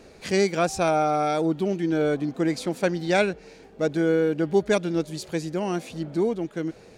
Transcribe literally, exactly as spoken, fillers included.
Créé grâce à, au don d'une, d'une collection familiale bah de, de beau-père de notre vice-président, hein, Philippe Dault. Donc, euh,